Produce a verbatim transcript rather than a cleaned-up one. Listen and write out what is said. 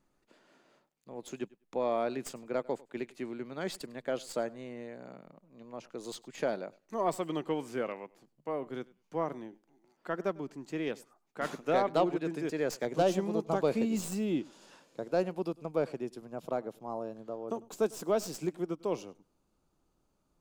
Ну вот, судя по лицам игроков коллектива Luminosity, мне кажется, они немножко заскучали. Ну, особенно Cold Zero. Вот Павел говорит, парни, когда будет интересно? Когда, когда будет, будет интересно? Когда они будут на Б ходить? Когда они будут на Б ходить? У меня фрагов мало, я недоволен. Ну, кстати, согласись, Ликвиды тоже.